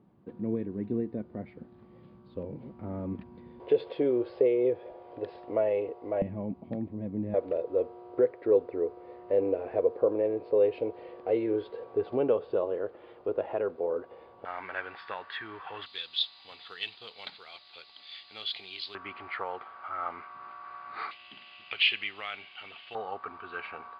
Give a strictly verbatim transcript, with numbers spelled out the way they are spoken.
no way to regulate that pressure. So um, just to save this my my home home from having to have the, the brick drilled through and uh, have a permanent installation, I used this windowsill here with a header board, um, and I've installed two hose bibs, one for input, one for output, and those can easily be controlled, um, but should be run on the full open position.